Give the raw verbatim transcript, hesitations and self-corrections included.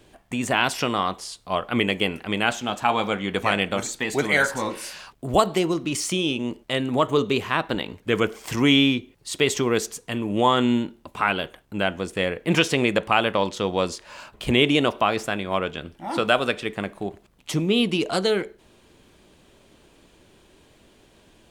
these astronauts, or I mean, again, I mean, astronauts, however you define yeah, it, or with, space with tourists, air quotes, what they will be seeing and what will be happening. There were three space tourists and one pilot that was there. Interestingly, the pilot also was Canadian of Pakistani origin. Oh. So that was actually kind of cool. To me, the other